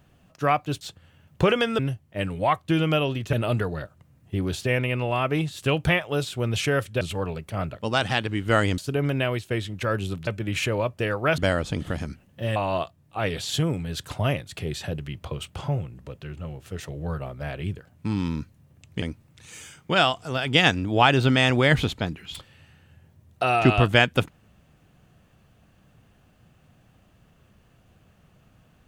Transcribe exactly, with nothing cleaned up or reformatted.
dropped his, put him in the, and walked through the metal detector in underwear. He was standing in the lobby, still pantless, when the sheriff did disorderly conduct. Well, that had to be very embarrassing. And now he's facing charges of deputies show up. They arrest Embarrassing for him. And uh, I assume his client's case had to be postponed, but there's no official word on that either. Hmm. Well, again, why does a man wear suspenders? Uh, to prevent the...